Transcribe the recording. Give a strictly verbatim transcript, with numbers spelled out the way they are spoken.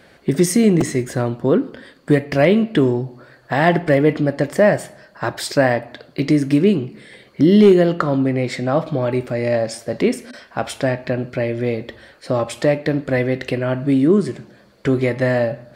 If you see in this example, we are trying to add private methods as abstract. It is giving illegal combination of modifiers, that is abstract and private. So abstract and private cannot be used together.